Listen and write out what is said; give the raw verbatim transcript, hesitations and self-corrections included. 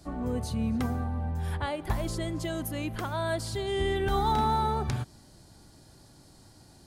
我寂寞，爱太深就最怕失落。